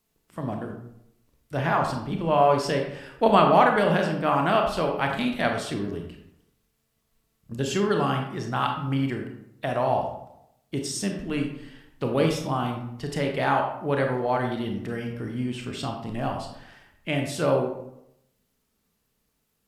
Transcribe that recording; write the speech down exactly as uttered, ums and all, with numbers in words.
from under the house. And people always say, well, my water bill hasn't gone up, so I can't have a sewer leak. The sewer line is not metered at all. It's simply the waste line to take out whatever water you didn't drink or use for something else. And so